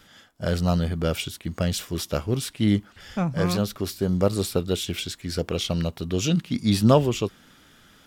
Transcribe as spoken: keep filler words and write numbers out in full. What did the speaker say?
znany chyba wszystkim Państwu Stachurski. Aha. W związku z tym bardzo serdecznie wszystkich zapraszam na te dożynki i znowuż